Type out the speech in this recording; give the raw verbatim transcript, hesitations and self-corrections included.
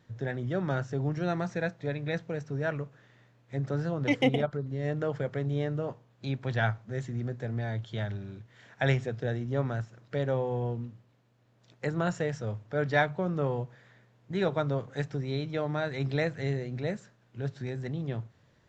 estudiar idiomas. Según yo nada más era estudiar inglés por estudiarlo. Entonces donde fui aprendiendo, fui aprendiendo y pues ya decidí meterme aquí al, a la licenciatura de idiomas. Pero es más eso. Pero ya cuando, digo, cuando estudié idiomas, inglés, eh, inglés, lo estudié desde niño.